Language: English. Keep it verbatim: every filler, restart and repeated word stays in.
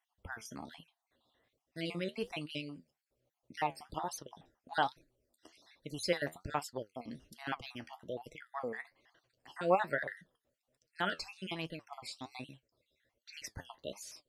personally. Now you may be thinking, that's impossible. Well, if you say that's impossible, then you're not being impeccable with your word. However, not taking anything personally takes practice.